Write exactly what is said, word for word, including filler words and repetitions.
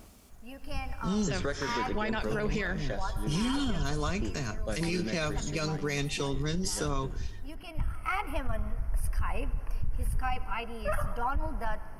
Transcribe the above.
You can um, so why not grow here? Yeah, I like that. And you have young grandchildren, so you can add him on Skype. His Skype I D is Donald